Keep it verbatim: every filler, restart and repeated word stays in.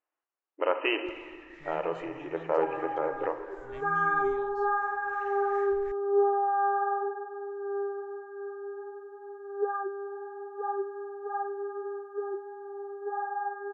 Brasil. Claro, sí, sí le sabe, sí le sabe, pero...